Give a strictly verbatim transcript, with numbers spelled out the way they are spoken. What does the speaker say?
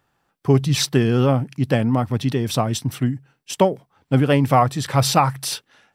på de steder i Danmark, hvor de der F seksten fly står, når vi rent faktisk har sagt,